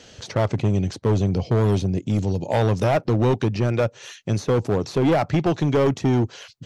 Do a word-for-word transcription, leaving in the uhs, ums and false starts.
trafficking and exposing the horrors and the evil of all of that, the woke agenda and so forth. So yeah, people can go to